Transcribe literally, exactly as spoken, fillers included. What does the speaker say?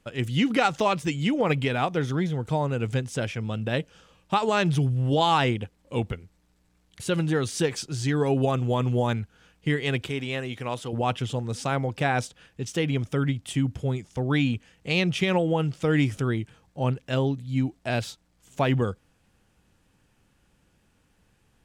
If you've got thoughts that you want to get out, there's a reason we're calling it Event Session Monday. Hotline's wide open. seven oh six, oh one one one here in Acadiana. You can also watch us on the simulcast at Stadium thirty-two point three and Channel one thirty-three on L U S Fiber.